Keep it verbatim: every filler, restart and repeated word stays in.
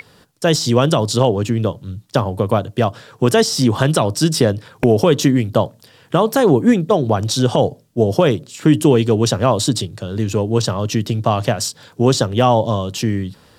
在洗完澡之后我会去运动，嗯，这样好怪怪的，不要。我在洗完澡之前我会去运动，然后在我运动完之后，我会去做一个我想要的事情，可能例如说我想要去听 podcast， 我想要呃去